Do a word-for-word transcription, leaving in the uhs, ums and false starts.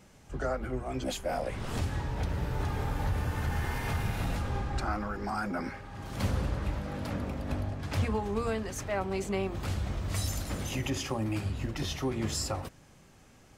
Forgotten who runs this valley. Time to remind them. You will ruin this family's name. You destroy me, you destroy yourself.